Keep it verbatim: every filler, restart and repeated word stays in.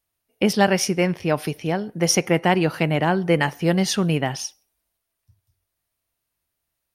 Es la residencia oficial del Secretario General de Naciones Unidas.